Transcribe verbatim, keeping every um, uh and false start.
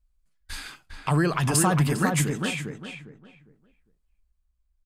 I real I decided to get rich, rich, rich, rich, rich.